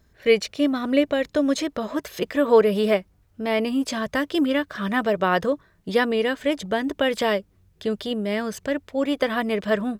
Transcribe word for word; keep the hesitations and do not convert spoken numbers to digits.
Fridge के मामले पर तो मुझे बहुत फ़िक्र हो रही है। मैं नहीं चाहता कि मेरा खाना बर्बाद हो या मेरा फ्रिज बंद पढ़ जाए, क्योंकि मैं उस पर पूरी तरह निर्भर हूँ।